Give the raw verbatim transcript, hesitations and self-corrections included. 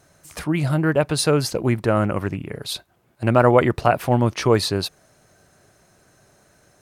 three hundred episodes that we've done over the years. And no matter what your platform of choice is,